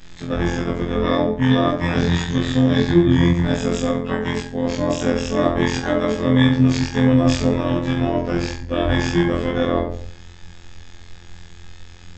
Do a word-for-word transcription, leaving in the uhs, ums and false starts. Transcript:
Esclarecida federal e lá tem as instruções e o link necessário para que eles possam acessar esse cadastramento no Sistema Nacional de Notas da Receita Federal.